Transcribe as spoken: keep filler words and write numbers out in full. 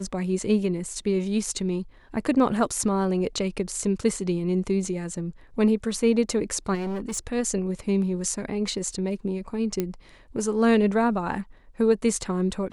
by his eagerness to be of use to me, I could not help smiling at Jacob's simplicity and enthusiasm when he proceeded to explain that this person with whom he was so anxious to make me acquainted was a learned rabbi, who at this time taught